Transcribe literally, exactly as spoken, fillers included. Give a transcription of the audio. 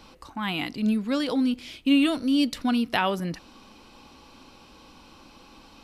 client. And you really only, you know, you don't need twenty thousand